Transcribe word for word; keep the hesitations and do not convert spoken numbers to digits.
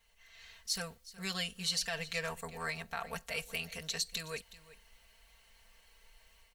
So really, you just got to get over worrying about what they think and just do what